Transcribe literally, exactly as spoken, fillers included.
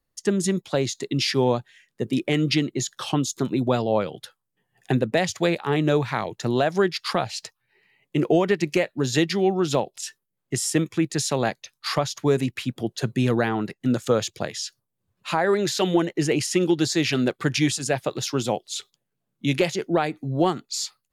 systems in place to ensure that the engine is constantly well-oiled. And the best way I know how to leverage trust in order to get residual results is simply to select trustworthy people to be around in the first place. Hiring someone is a single decision that produces effortless results. You get it right once,